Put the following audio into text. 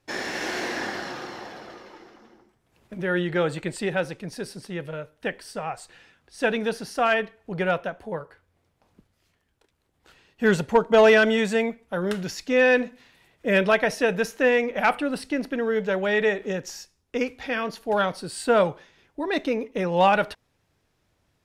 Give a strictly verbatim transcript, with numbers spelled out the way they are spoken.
And there you go. As you can see, it has the consistency of a thick sauce. Setting this aside, we'll get out that pork. Here's the pork belly I'm using. I removed the skin. And like I said, this thing, after the skin's been removed, I weighed it. It's eight pounds, four ounces. So we're making a lot of